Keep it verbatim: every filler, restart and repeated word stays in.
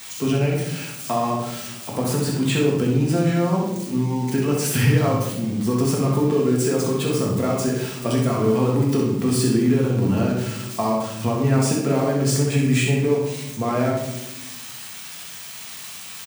spořených. A, a pak jsem si půjčil peníze, že jo, tyhle ty a za to jsem nakoupil věci a skončil jsem v práci a říkám, jo, ale buď to prostě vyjde nebo ne. A hlavně já si právě myslím, že když někdo má jak